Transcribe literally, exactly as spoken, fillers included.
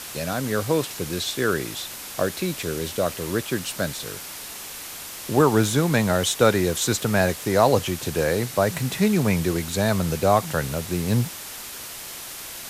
and I'm your host for this series. Our teacher is Doctor Richard Spencer. We're resuming our study of systematic theology today by continuing to examine the doctrine of the in